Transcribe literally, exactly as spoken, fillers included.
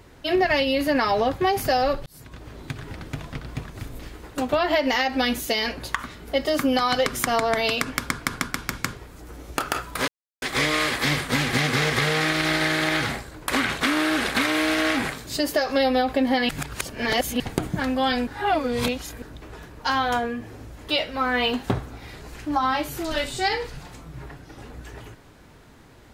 that I use in all of my soaps. I'll go ahead and add my scent. It does not accelerate. It's just oatmeal, milk, and honey. I'm going to um, get my lye solution.